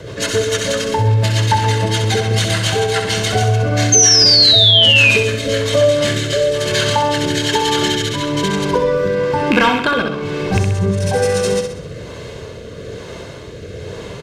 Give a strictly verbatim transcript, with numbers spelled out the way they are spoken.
Brown color.